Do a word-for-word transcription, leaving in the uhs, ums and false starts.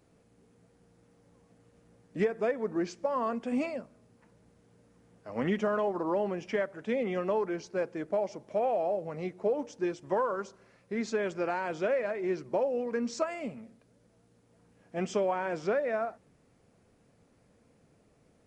Yet they would respond to him. And when you turn over to Romans chapter ten, you'll notice that the Apostle Paul, when he quotes this verse, he says that Isaiah is bold in saying it. And so Isaiah